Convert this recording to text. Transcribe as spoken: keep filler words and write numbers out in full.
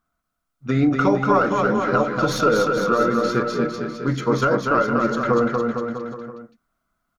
The incorporation helped to serve the growing city, which was outgrown its current